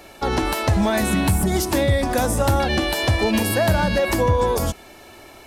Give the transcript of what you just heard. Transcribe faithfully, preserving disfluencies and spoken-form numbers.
Mas insistem em casar, como será depois?